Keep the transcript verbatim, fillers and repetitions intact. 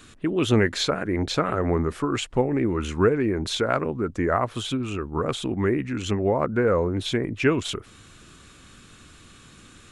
It was an exciting time when the first pony was ready and saddled at the offices of Russell, Majors and Waddell in Saint Joseph.